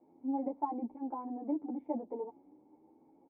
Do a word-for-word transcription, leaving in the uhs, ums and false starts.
നിങ്ങളുടെ സാന്നിധ്യം കാണുന്നതിൽ പ്രതിഷേധത്തിലും